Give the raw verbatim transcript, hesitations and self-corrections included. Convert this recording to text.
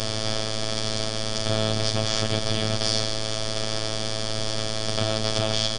Uh, let's not forget the units. Uh, touch.